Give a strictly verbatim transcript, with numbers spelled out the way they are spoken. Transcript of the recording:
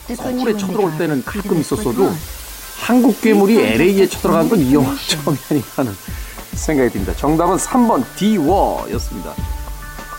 서울에 쳐들어올 때는 가끔 있었어도 한국 괴물이 엘에이에 쳐들어간 건 이 영화 처음이 아닌가 하는 생각이 듭니다. 정답은 삼 번 디워였습니다.